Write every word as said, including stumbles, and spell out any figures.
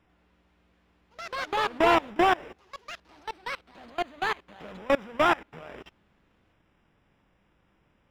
Wrong place.